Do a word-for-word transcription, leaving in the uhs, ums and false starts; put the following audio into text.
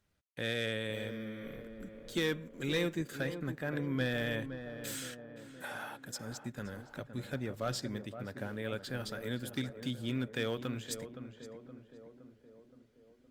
Ε, και λέει ότι θα έχει να κάνει με... Κάτσε να δεις τι ήταν, κάπου είχα διαβάσει με τι έχει να κάνει, αλλά ξέχασα. Είναι το στυλ τι γίνεται όταν ουσιαστικά